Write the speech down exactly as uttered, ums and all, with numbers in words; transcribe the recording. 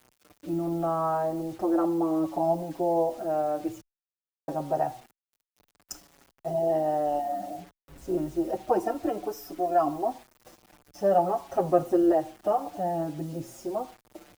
in un, in un programma comico eh, che si chiama Cabaret. Eh, sì, sì. E poi sempre in questo programma c'era un'altra barzelletta eh, bellissima